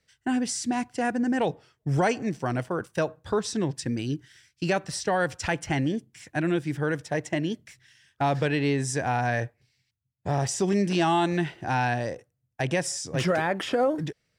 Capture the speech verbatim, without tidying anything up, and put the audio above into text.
And I was smack dab in the middle, right in front of her. It felt personal to me. He got the star of Titanic. I don't know if you've heard of Titanic, uh, but it is uh, uh, Celine Dion, uh, I guess. Like, drag show?